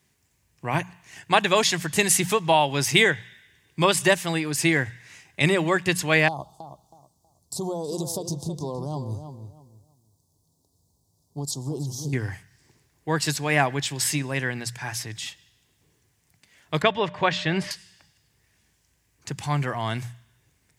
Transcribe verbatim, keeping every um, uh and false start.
right? My devotion for Tennessee football was here. Most definitely it was here. And it worked its way out to where it affected people around me. What's written here works its way out, which we'll see later in this passage. A couple of questions to ponder on